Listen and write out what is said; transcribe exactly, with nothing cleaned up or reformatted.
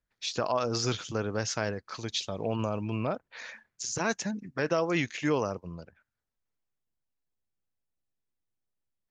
İşte a- zırhları vesaire, kılıçlar, onlar bunlar. Zaten bedava yüklüyorlar bunları.